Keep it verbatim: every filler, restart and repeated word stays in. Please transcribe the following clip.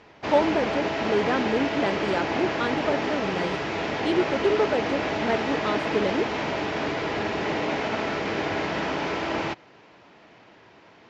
Home budget లేదా mint లాంటి యాప్లు అందుబాటులో ఉన్నాయి. ఇవి కుటుంబ బడ్జెట్ మరియు ఆస్తులను